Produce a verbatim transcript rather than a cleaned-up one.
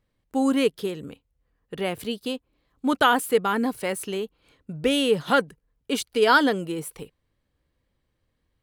پورے کھیل میں ریفری کے متعصبانہ فیصلے بے حد اشتعال انگیز تھے۔